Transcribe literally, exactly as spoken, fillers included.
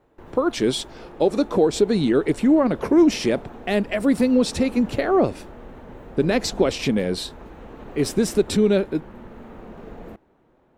purchase over the course of a year if you were on a cruise ship and everything was taken care of. The next question is, is this the tuna...